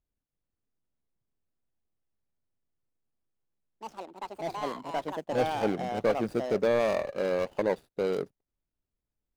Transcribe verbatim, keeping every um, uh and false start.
ماشي حلو، انت تلاتة وعشرين ستة ماشي حلو، ده تلاتة وعشرين ستة خلاص. ده آه خلاص. آه،